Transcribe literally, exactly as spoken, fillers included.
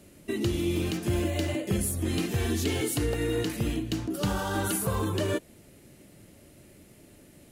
Unité, Esprit de Jésus-Christ, rassemble.